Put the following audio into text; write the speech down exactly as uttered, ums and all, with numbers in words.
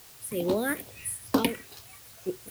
Say what? Oh.